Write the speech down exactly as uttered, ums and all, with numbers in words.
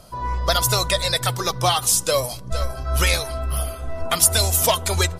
but I'm still getting a couple of bucks though. Real, I'm still fucking with